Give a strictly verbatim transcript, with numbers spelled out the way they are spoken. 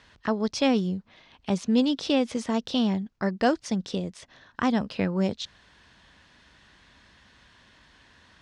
I will tell you, as many kids as I can, or goats and kids, I don't care which.